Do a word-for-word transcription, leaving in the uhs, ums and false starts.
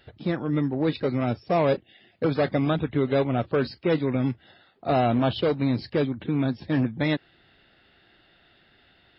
I can't remember which, because when I saw it, it was like a month or two ago when I first scheduled them, uh, my show being scheduled two months in advance.